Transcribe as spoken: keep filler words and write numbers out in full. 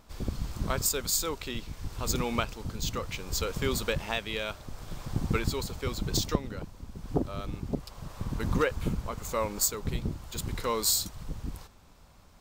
I have to say the Silky has an all-metal construction, so it feels a bit heavier, but it also feels a bit stronger. Um, the grip I prefer on the Silky, just because